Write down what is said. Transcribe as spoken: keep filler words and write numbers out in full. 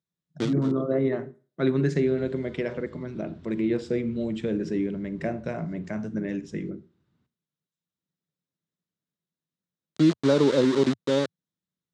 alguno de allá, algún desayuno que me quieras recomendar, porque yo soy mucho del desayuno, me encanta, me encanta tener el desayuno. Sí, claro, hay ahorita